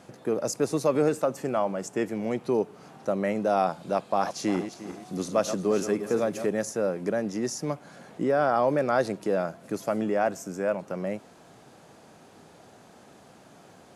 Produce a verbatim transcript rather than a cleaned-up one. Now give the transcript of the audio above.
As pessoas só vêem o resultado final, mas teve muito também da, da parte dos bastidores aí que fez uma diferença grandíssima. E a, a homenagem que, a, que os familiares fizeram também.